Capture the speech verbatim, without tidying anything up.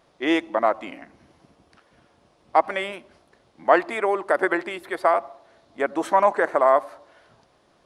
एक बनाती हैं। अपनी मल्टी रोल कैपेबिलिटीज़ के साथ यह दुश्मनों के खिलाफ